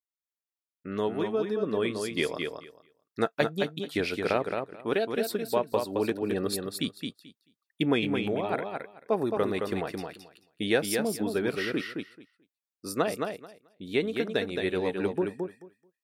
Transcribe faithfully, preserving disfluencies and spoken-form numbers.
Но выводы мной сделаны. На одни и те же грабли вряд ли судьба позволит мне наступить. И мои мемуары по выбранной тематике я смогу завершить. Знай, я никогда не верила в любовь,